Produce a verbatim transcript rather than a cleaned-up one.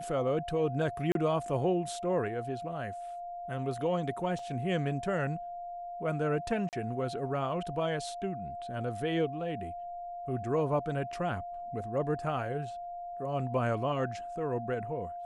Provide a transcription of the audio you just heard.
fellow told Nekhlyudov the whole story of his life, and was going to question him in turn, when their attention was aroused by a student and a veiled lady, who drove up in a trap with rubber tires, drawn by a large thoroughbred horse.